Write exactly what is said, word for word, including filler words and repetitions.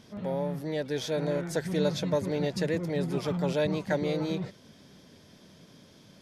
bo w Niedyrze no, co chwilę trzeba zmieniać rytm, jest dużo korzeni, kamieni.